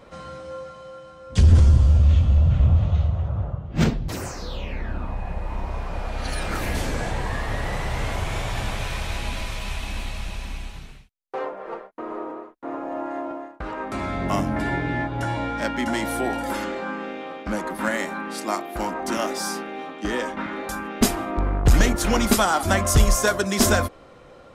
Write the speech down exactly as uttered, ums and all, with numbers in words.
Happy May fourth, Mega Ran, Slop Funk Dust, yeah. May twenty-fifth, nineteen seventy-seven.